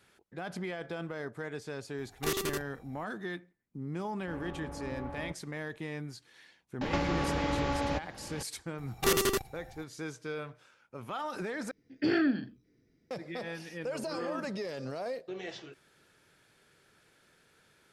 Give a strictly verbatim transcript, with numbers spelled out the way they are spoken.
Not to be outdone by her predecessors, Commissioner Margaret Milner Richardson thanks Americans for making this nation's tax system the most effective system of violence. There's a again in There's the that world. word again, right? Let me ask you.